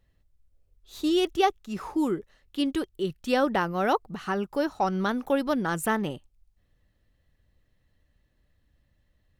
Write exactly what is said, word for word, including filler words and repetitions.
সি এতিয়া কিশোৰ কিন্তু এতিয়াও ডাঙৰক ভালকৈ সন্মান কৰিব নাজানে।